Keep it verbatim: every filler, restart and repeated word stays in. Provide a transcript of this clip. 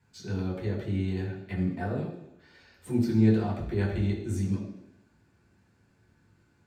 äh, P H P M L funktioniert ab P H P sieben